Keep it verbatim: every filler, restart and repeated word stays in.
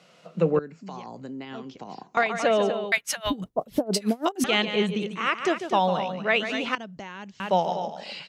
the word fall, yeah. the noun okay. fall. All right, so, so, right, so, so the noun again is the act of falling, right? He had a bad fall.